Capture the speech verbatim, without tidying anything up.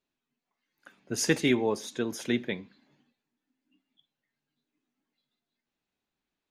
The city was still sleeping.